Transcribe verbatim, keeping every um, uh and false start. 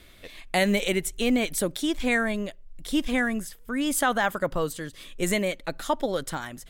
And it's in it. So Keith Haring, Keith Haring's Free South Africa posters is in it a couple of times.